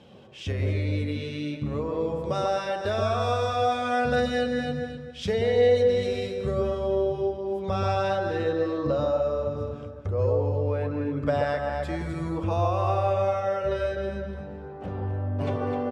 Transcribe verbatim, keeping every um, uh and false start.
Shady Grove, my darling, Shady Grove, my little love, going back to Harlem.